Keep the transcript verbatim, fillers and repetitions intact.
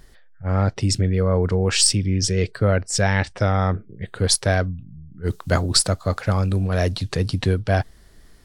a tíz millió eurós Series A kört zárt, a, közte ők behúztak a Creandummal együtt egy időben